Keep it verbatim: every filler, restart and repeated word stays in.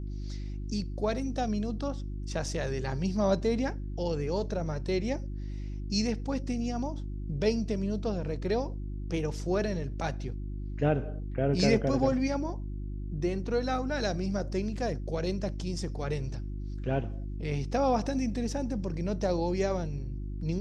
y cuarenta minutos ya sea de la misma materia o de otra materia, y después teníamos veinte minutos de recreo pero fuera en el patio. Claro, claro. Y claro, después claro, volvíamos claro. dentro del aula a la misma técnica de cuarenta, quince, cuarenta. Claro. Eh, estaba bastante interesante porque no te agobiaban